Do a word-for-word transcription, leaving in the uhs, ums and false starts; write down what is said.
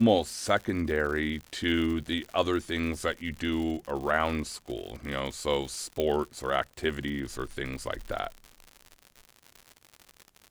almost secondary to the other things that you do around school, you know, so sports or activities or things like that.